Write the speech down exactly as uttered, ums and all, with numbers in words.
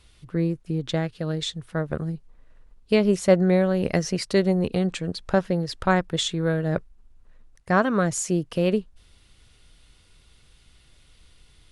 breathed the ejaculation fervently. Yet he said merely as he stood in the entrance, puffing his pipe as she rode up, "Got him, I see, Katie."